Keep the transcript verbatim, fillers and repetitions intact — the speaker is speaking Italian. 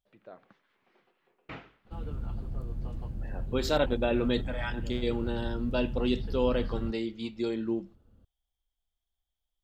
Poi sarebbe bello mettere anche un, un bel proiettore con dei video in loop